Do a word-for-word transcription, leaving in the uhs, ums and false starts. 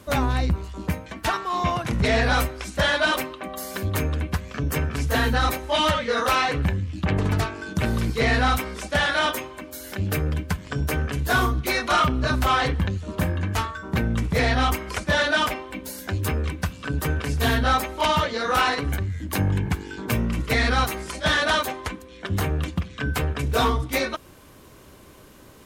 Right. Come on. Get up, stand up. Stand up for your right. Get up, stand up. Don't give up the fight. Get up, stand up. Stand up for your right. Get up, stand up. Don't give up.